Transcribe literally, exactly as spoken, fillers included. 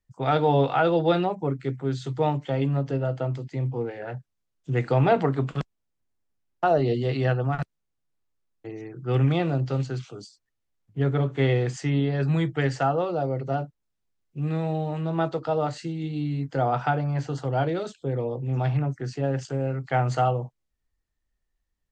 algo, algo bueno porque pues supongo que ahí no te da tanto tiempo de, de comer porque pues nada, y, y- y además eh, durmiendo, entonces pues yo creo que sí es muy pesado, la verdad. No, no me ha tocado así trabajar en esos horarios, pero me imagino que sí ha de ser cansado.